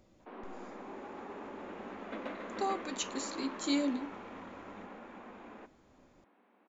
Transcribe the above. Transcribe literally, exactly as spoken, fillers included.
тапочки слетели